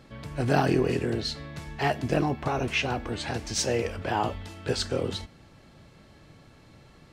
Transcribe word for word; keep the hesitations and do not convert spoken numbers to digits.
evaluators at Dental Product Shoppers had to say about Bisco's